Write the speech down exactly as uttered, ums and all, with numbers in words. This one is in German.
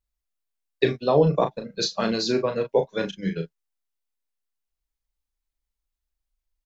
Im blauen Wappen ist eine silberne Bockwindmühle.